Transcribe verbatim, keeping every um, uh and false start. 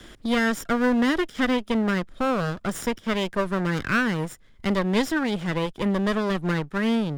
Yes, a rheumatic headache in my plural, a sick headache over my eyes, and a misery headache in the middle of my brain.